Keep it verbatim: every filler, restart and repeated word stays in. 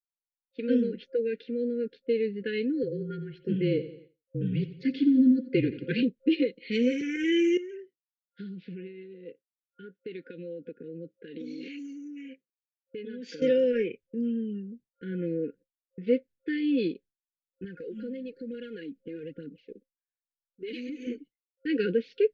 着物、うん、人が着物を着てる時代の女の人で、うん、めっちゃ着物持ってるとか言って、へぇー。あ、それ、合ってるかもとか思ったり。へー。で、なんか面白い。うん。あの、絶対、なんかお金に困らないって言われたんですよ。で、なんか私結